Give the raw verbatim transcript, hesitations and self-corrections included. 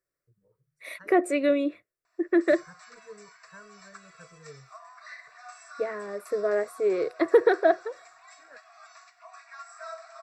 勝ち組。勝ち組、完全に勝ち組です。いやー、素晴らしい。